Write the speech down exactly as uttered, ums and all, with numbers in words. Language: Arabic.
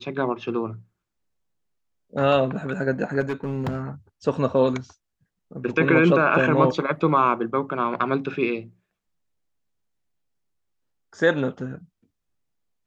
بشجع برشلونة. اه بحب الحاجات دي، الحاجات دي تكون آه، سخنة خالص. بتكون تفتكر انت ماتشات اخر نار. ماتش لعبته مع بلباو كان عم- عملته فيه ايه؟ كسبنا بتاع.